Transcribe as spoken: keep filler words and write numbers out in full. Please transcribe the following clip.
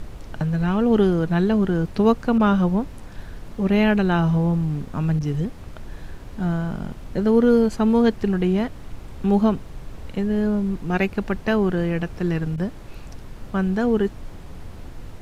அந்த நாவல் ஒரு நல்ல ஒரு துவக்கமாகவும் உரையாடலாகவும் அமைஞ்சுது. இது ஒரு சமூகத்தினுடைய முகம், இது மறைக்கப்பட்ட ஒரு இடத்துல இருந்து வந்த ஒரு